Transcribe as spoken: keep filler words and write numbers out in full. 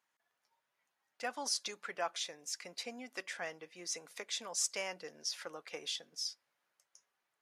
Devil's Due Productions continued the trend of using fictional stand-ins for locations.